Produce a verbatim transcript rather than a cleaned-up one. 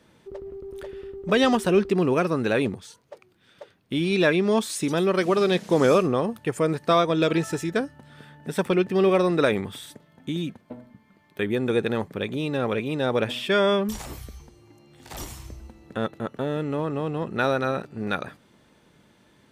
Vayamos al último lugar donde la vimos. Y la vimos, si mal no recuerdo, en el comedor, ¿no? Que fue donde estaba con la princesita. Ese fue el último lugar donde la vimos. Y estoy viendo que tenemos por aquí, nada por aquí, nada por allá. Ah, ah, ah, no, no, no, nada, nada, nada.